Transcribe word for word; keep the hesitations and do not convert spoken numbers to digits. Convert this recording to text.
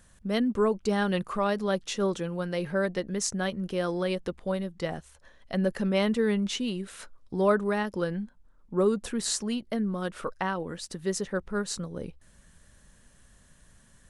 Men broke down and cried like children when they heard that Miss Nightingale lay at the point of death, and the Commander-in-Chief, Lord Raglan, rode through sleet and mud for hours to visit her personally.